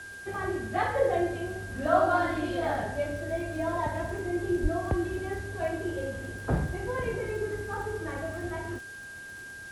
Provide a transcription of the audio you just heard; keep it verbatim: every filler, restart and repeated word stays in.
Representing global leaders. Yes, today we all are representing global leaders twenty eighteen. Before entering to discuss this matter, we would like to